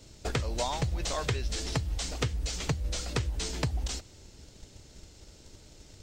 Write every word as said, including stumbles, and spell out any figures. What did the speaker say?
along with our business.